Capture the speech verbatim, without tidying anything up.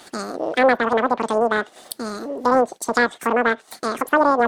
اما در مورد پروتئینی و برنج، شکر، خرما و خبزهای